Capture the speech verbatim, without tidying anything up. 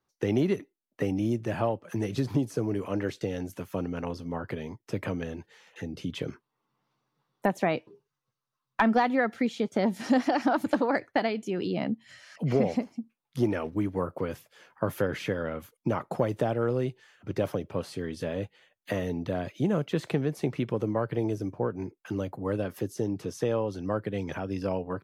they need it. They need the help, and they just need someone who understands the fundamentals of marketing to come in and teach them. That's right. I'm glad you're appreciative of the work that I do, Ian. Well, you know, we work with our fair share of not quite that early, but definitely post-Series A. And, uh, you know, just convincing people that marketing is important and like where that fits into sales and marketing and how these all work